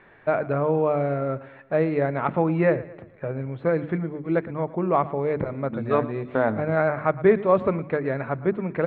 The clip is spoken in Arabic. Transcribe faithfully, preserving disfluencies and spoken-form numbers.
لا ده هو اي يعني عفويات. يعني المسا... الفيلم بيقول لك ان هو كله عفويات عامه بالظبط يعني. فعلا. انا حبيته اصلا من ك... يعني حبيته من كلام